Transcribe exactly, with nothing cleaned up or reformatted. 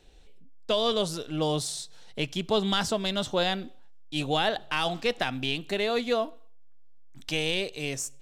todos los, los equipos más o menos juegan igual, aunque también creo yo que este,